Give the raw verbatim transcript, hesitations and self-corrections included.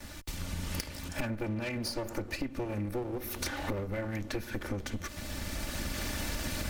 and the names of the people involved were very difficult to pronounce.